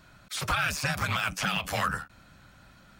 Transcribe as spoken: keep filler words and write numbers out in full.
Spice up in my teleporter.